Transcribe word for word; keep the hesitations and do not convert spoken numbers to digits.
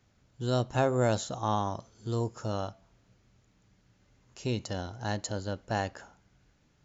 The parents are located at the back.